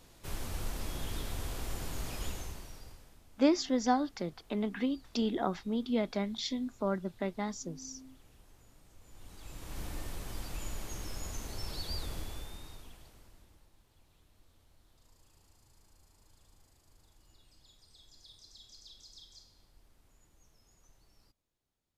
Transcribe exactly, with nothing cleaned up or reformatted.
This resulted in a great deal of media attention for the Pegasus.